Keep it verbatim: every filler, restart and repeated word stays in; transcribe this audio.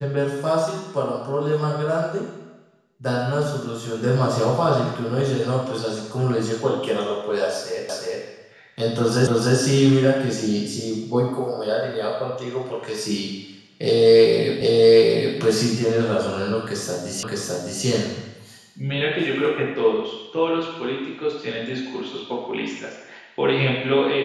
En ver fácil para un problema grande, dan una solución demasiado fácil que uno dice, no, pues así como lo dice cualquiera lo puede hacer, hacer. Entonces, entonces sí, mira que sí, sí voy como muy alineado contigo porque sí, eh, eh, pues sí tienes razón en lo que estás, que estás diciendo. Mira que yo creo que todos, todos los políticos tienen discursos populistas. Por ejemplo, eh,